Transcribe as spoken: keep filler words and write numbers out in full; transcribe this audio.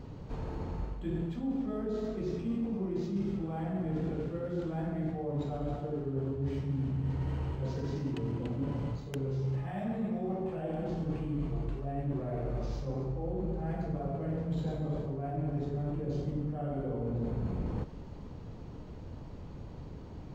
The two first is people who received land with the first land reforms after the revolution was succeeded. So it was handing over titles to people, land rights. So all the times about twenty percent of the land in this country has been private owned.